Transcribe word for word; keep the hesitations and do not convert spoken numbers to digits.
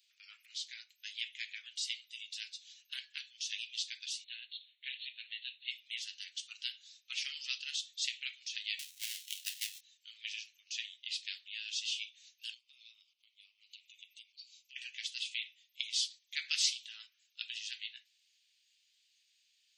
els que veiem que acaben sent utilitzats en aconseguir més capacitats que ens permeten fer més atacs. Per tant, per això nosaltres sempre aconsellem, no només és un consell, és que hauria de ser així, de quan hi ha un atac d'aquest tipus, perquè el que estàs fent és capacitar a precisament